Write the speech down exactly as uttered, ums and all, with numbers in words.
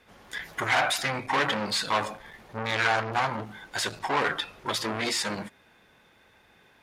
Perhaps the importance of Niranam as a port was the reason.